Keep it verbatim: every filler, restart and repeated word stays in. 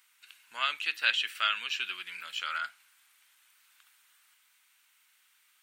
ما هم که تشریف فرما شده بودیم ناچارن.